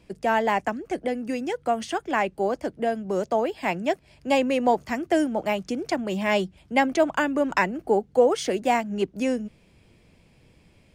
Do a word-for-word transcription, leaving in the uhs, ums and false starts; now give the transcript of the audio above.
được cho là tấm thực đơn duy nhất còn sót lại của thực đơn bữa tối hạng nhất ngày mười một tháng tư năm một nghìn chín trăm mười hai, nằm trong album ảnh của cố sử gia Nghiệp Dư.